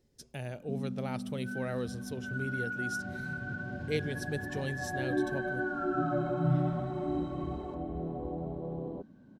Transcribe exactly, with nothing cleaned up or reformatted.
uh, over the last twenty-four hours on social media at least. Adrian Smith joins us now to talk about